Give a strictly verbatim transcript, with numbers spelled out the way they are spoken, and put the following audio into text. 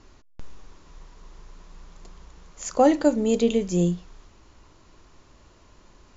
сколько в мире людей